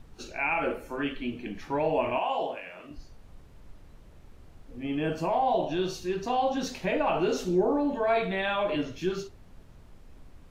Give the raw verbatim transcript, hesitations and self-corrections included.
It's out of freaking control on all ends. I mean, it's all just, it's all just chaos. This world right now is just